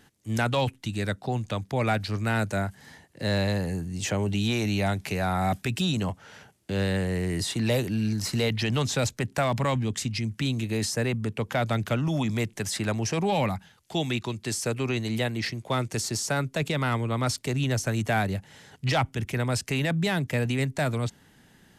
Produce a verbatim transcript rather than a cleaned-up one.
Nadotti, che racconta un po' la giornata eh, diciamo di ieri anche a Pechino. Eh, si, le- si legge: non se l'aspettava proprio Xi Jinping che sarebbe toccato anche a lui mettersi la museruola, come i contestatori negli anni cinquanta e sessanta chiamavano la mascherina sanitaria, già perché la mascherina bianca era diventata una